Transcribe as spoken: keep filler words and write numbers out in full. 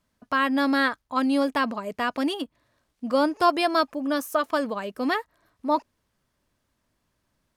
पार्नमा अन्योलता भए तापनि गन्तव्यमा पुग्न सफल भएकोमा म